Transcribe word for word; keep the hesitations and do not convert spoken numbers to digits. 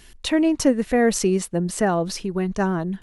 Turning to the Pharisees themselves, he went on,